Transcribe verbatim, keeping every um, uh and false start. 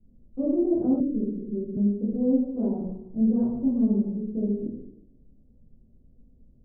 Over their own persecutions, the boys fled and dropped behind them to safety.